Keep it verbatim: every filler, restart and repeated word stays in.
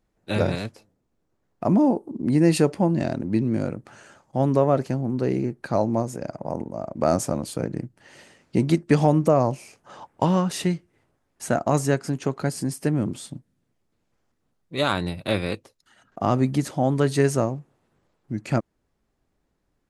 Evet. Ama o yine Japon yani bilmiyorum. Honda varken Hyundai kalmaz ya vallahi ben sana söyleyeyim. Ya git bir Honda al. Aa şey sen az yaksın çok kaçsın istemiyor musun? Yani evet. Abi git Honda Jazz al. Mükemmel.